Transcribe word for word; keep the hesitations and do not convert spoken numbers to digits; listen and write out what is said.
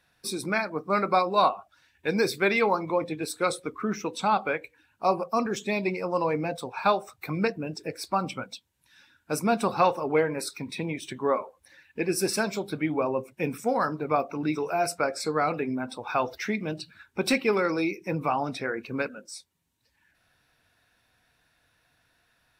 This is Matt with Learn About Law. In this video, I'm going to discuss the crucial topic of understanding Illinois mental health commitment expungement. As mental health awareness continues to grow, it is essential to be well informed about the legal aspects surrounding mental health treatment, particularly involuntary commitments.